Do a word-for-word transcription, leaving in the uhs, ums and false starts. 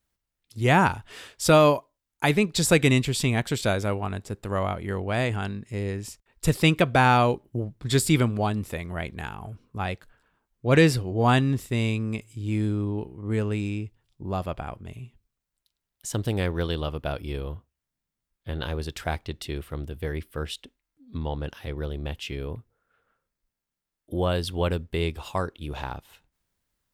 Yeah. So I think just like an interesting exercise I wanted to throw out your way, hun, is to think about just even one thing right now. Like, what is one thing you really love about me? Something I really love about you, and I was attracted to from the very first moment I really met you, was what a big heart you have.